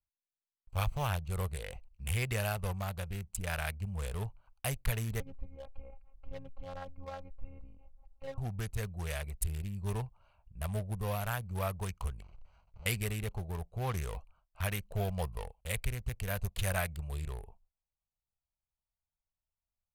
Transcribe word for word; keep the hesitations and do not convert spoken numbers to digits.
Baba wa Njoroge nĩ hĩndĩ arathoma ngathĩti ya rangi mwerũ aikarĩire gĩtĩ gĩake kĩrĩa nĩ kĩa rangi wa gĩtĩri, ehumbĩte nguo ya gĩtĩri igũrũ na mũgutho wa rangi wa ngoikoni, aigĩrĩire kũgũrũ kwa ũrĩo harĩ kwa ũmotho, ekĩrĩte kĩratũ kĩa rangi mũirũ.